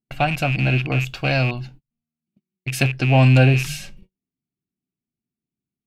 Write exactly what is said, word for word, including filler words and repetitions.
Find something that is worth twelve, except the one that is